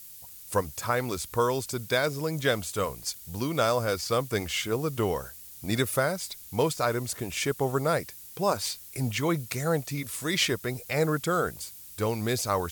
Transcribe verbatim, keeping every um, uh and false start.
From timeless pearls to dazzling gemstones, Blue Nile has something she'll adore. Need it fast? Most items can ship overnight. Plus, enjoy guaranteed free shipping and returns. Don't miss our